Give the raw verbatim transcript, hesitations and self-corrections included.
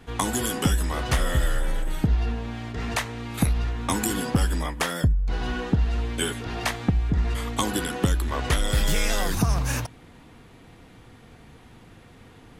I'm getting back in my bag. I'm getting back in my bag. Yeah. I'm getting back in my bag. Yeah, huh?